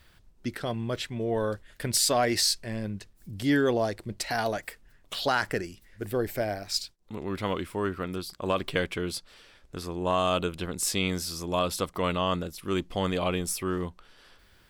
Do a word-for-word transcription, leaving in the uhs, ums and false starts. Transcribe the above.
become much more concise and gear-like, metallic, clackety, but very fast. What we were talking about before we were recording, there's a lot of characters, there's a lot of different scenes, there's a lot of stuff going on that's really pulling the audience through.